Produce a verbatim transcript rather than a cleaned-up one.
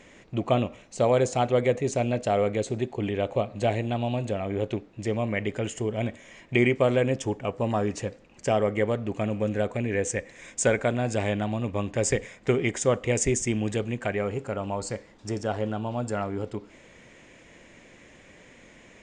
દુકાનો સવારે સાત વાગ્યાથી સાંજના ચાર વાગ્યા સુધી ખુલ્લી રાખવા જાહેરનામામાં જણાવ્યું હતું, જેમાં મેડિકલ સ્ટોર અને ડેરી પાર્લરને છૂટ આપવામાં આવી છે. ચાર વાગ્યા બાદ દુકાનો બંધ રાખવાની રહેશે. સરકારના જાહેરનામાનો ભંગ થશે તો એકસો અઠ્યાસી સી મુજબની કાર્યવાહી કરવામાં આવશે, જે જાહેરનામામાં જણાવ્યું હતું.